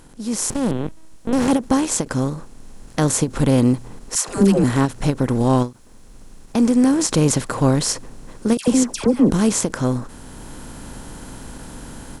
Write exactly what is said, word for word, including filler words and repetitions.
You see, you had a bicycle, Elsie put in, smoothing the half-papered wall. And in those days, of course, ladies didn't bicycle.